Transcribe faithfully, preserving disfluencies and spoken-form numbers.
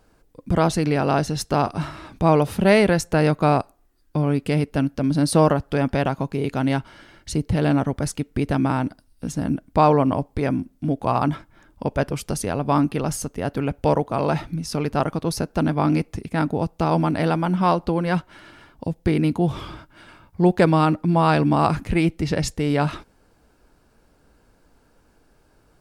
brasilialaisesta Paulo Freirestä, joka oli kehittänyt tämmöisen sorrattujen pedagogiikan, ja sitten Helena rupesikin pitämään sen Paulon oppien mukaan opetusta siellä vankilassa tietylle porukalle, missä oli tarkoitus, että ne vangit ikään kuin ottaa oman elämän haltuun ja oppii niin kuin lukemaan maailmaa kriittisesti. Ja